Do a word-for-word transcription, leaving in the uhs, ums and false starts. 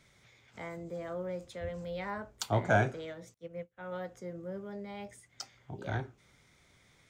and they're always cheering me up. Okay. And they always give me power to move on next. Okay. Yeah.